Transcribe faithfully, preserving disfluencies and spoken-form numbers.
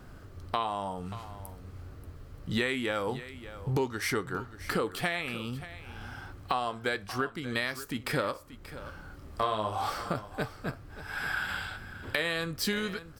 um, yayo, booger sugar, cocaine, um, that drippy nasty cup, uh, and to the,